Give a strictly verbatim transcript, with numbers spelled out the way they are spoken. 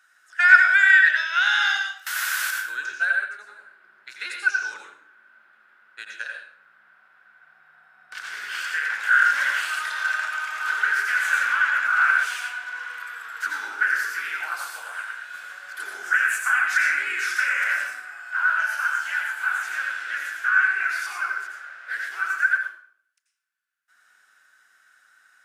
Nullschreibbezogen? Ich lese das schon. Den Chat. Du bist jetzt in meinem Arsch. Du bist wie Osborn. Du willst mein Genie stehlen. Alles, was jetzt passiert, ist deine Schuld. Ich wusste...